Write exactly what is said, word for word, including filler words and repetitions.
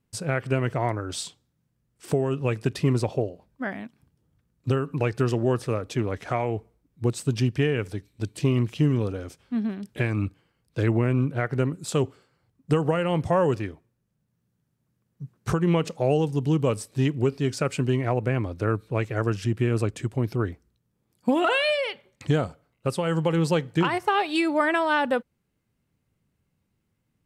academic honors for like the team as a whole. Right. There, like there's awards for that too. Like how, what's the G P A of the, the team cumulative? Mm-hmm. And they win academic. So they're right on par with you. Pretty much all of the Blue Bloods, the, with the exception being Alabama, their like average G P A was like two point three. What? Yeah. That's why everybody was like, dude. I thought you weren't allowed to